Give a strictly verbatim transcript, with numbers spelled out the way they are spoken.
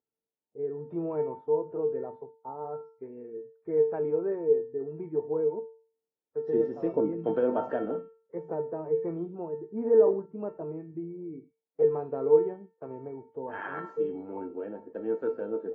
el último de nosotros, de las of Us, que, que salió de, de un videojuego. Entonces, sí, sí, sí, con, con Pedro Pascal, ¿no? Exacto, ese mismo. Y de la última también vi El Mandalorian, también me gustó bastante. Ah, sí, muy buena, que también está esperando que